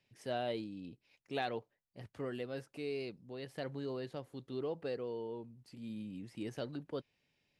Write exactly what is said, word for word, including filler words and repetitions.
Sea, y claro, el problema es que voy a estar muy obeso a futuro, pero si, si es algo hipotético.